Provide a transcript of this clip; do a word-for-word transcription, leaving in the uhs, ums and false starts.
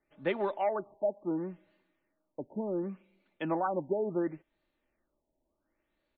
they were all expecting a king in the line of David